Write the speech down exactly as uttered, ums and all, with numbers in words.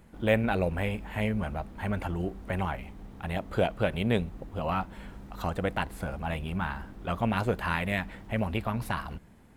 เล่นอารมณ์ให้ให้เหมือนแบบให้มันทะลุไปหน่อยอันนี้เผื่อเผื่อนิดนึงเผื่อว่าเขาจะไปตัดเสริมอะไรอย่างนี้มาแล้วก็มาร์คสุดท้ายเนี่ยให้มองที่กล้องสาม